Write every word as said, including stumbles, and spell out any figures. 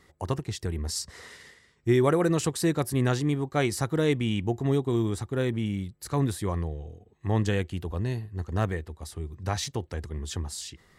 お届けしております。えー、我々の食生活に馴染み深い桜エビ、僕もよく桜エビ使うんですよ。あのもんじゃ焼きとかね、なんか鍋とかそういう出汁取ったりとかにもしますし、